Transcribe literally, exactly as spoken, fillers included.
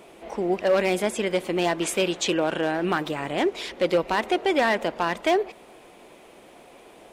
cu organizațiile de femei a bisericilor maghiare, pe de o parte, pe de altă parte,